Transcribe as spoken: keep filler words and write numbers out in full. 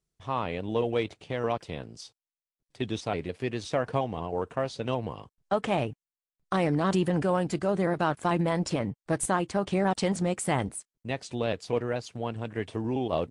high and low-weight carotenes, to decide if it is sarcoma or carcinoma. Okay. I am not even going to go there about Vimentin, but cytokeratins make sense. Next, let's order S one hundred to rule out